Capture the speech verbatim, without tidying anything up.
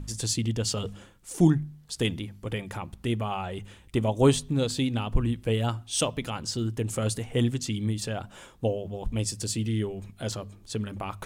Manchester City, der sad fuldstændig på den kamp. Det var, det var rystende at se Napoli være så begrænset den første halve time især, hvor, hvor Manchester City jo altså simpelthen bare